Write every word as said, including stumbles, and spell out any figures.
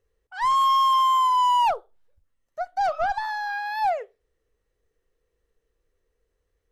ตั้งแต่เมื่อไหร่